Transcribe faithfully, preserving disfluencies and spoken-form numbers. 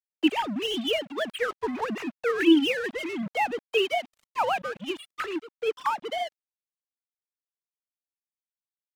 more than thirty years and is devastated. However, he's trying to stay positive.